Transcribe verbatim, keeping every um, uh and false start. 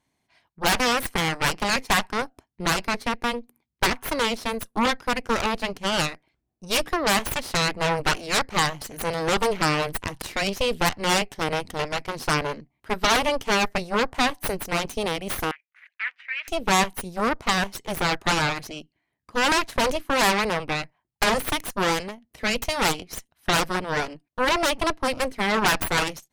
Whether it's for a regular checkup, microchipping, vaccinations, or critical urgent care, you can rest assured knowing that your pet is in loving hands at Treaty Veterinary Clinic, Limerick and Shannon, providing care for your pet since nineteen eighty-six. At Treaty Vets, your pet is our priority. Call our twenty-four hour number oh six one, three two eight, five one one or make an appointment through our website